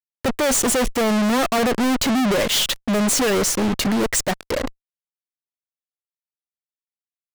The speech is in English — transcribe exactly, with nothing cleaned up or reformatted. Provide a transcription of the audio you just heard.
but this is a thing more ardently to be wished than seriously to be expected.